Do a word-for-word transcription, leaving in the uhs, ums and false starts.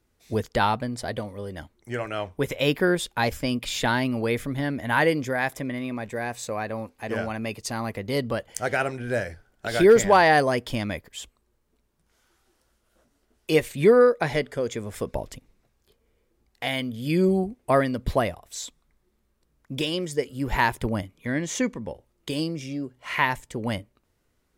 With Dobbins, I don't really know. You don't know? With Akers, I think shying away from him, and I didn't draft him in any of my drafts, so I don't I don't yeah. want to make it sound like I did, but I got him today. I got here's Cam. Why I like Cam Akers. If you're a head coach of a football team and you are in the playoffs, games that you have to win, you're in a Super Bowl, games you have to win,